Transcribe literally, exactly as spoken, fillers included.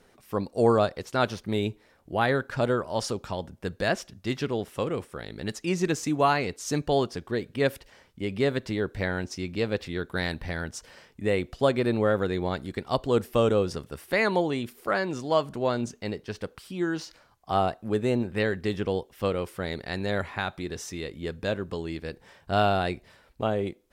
From Aura, it's not just me. Wirecutter also called it the best digital photo frame. And it's easy to see why. It's simple. It's a great gift. You give it to your parents. You give it to your grandparents. They plug it in wherever they want. You can upload photos of the family, friends, loved ones, and it just appears uh, within their digital photo frame. And they're happy to see it. You better believe it. Uh, I, my...